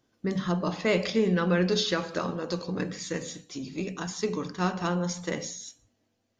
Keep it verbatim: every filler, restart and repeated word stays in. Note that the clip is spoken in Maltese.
Minħabba f'hekk lilna ma rridux jafdawna dokumenti sensittivi għas-sigurtà tagħna stess.